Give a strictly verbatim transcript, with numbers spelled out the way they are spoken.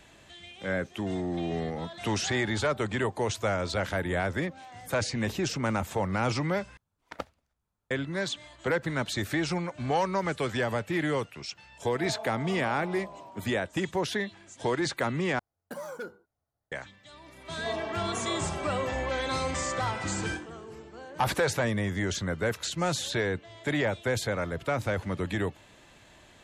ε, του, του ΣΥΡΙΖΑ, τον κύριο Κώστα Ζαχαριάδη. Θα συνεχίσουμε να φωνάζουμε. Έλληνες πρέπει να ψηφίζουν μόνο με το διαβατήριό τους, χωρίς καμία άλλη διατύπωση, χωρίς καμία Αυτές θα είναι οι δύο συνεντεύξεις μας. Σε τρία τέσσερα λεπτά θα έχουμε τον κύριο